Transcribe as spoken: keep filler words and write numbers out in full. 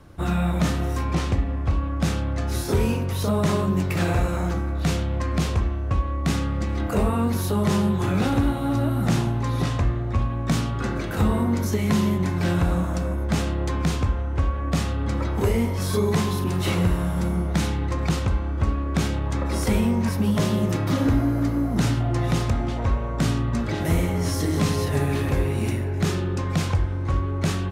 Sleeps on the couch, goes somewhere else, comes in and out, whistles me tunes, sings me the blues, misses her youth.